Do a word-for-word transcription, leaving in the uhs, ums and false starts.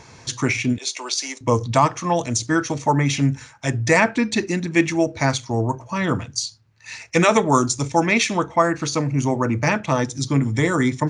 Christian is to receive both doctrinal and spiritual formation adapted to individual pastoral requirements. In other words, the formation required for someone who's already baptized is going to vary from